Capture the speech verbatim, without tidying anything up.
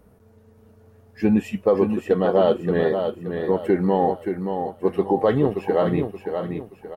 Je ne suis pas votre camarade, mais éventuellement votre compagnon, cher ami.